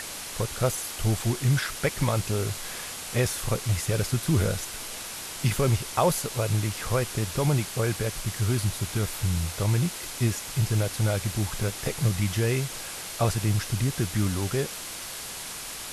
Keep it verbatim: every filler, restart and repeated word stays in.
Podcast Tofu im Speckmantel. Es freut mich sehr, dass du zuhörst. Ich freue mich außerordentlich, heute Dominik Eulberg begrüßen zu dürfen. Dominik ist international gebuchter Techno-D J, außerdem studierter Biologe